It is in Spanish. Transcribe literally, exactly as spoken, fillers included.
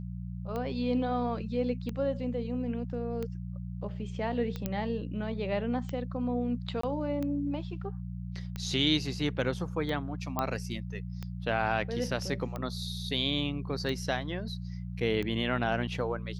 Oye, no, y el equipo de treinta y un minutos oficial, original, ¿no llegaron a hacer como un show en México? Sí, sí, sí, pero eso fue ya mucho más reciente. O sea, Fue quizás hace después. como unos cinco o seis años que vinieron a dar un show en México.